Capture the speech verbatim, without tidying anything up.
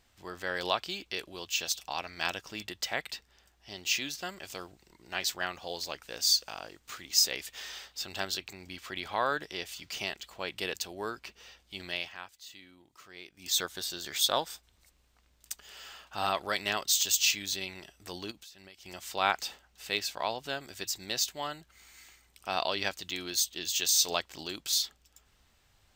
we're very lucky, it will just automatically detect and choose them. If they're nice round holes like this, uh, you're pretty safe. Sometimes it can be pretty hard. If you can't quite get it to work, you may have to create these surfaces yourself. Uh, right now it's just choosing the loops and making a flat face for all of them. If it's missed one, uh, all you have to do is, is just select the loops